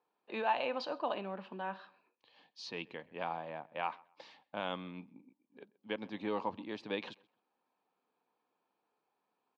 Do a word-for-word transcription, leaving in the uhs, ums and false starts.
U A E was ook al in orde vandaag. Zeker, ja, ja, ja. Um, het werd natuurlijk heel erg over die eerste week gesproken.